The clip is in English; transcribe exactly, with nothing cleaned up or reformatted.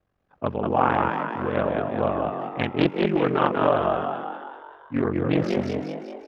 of a life well loved. And if you are not loved, you are missing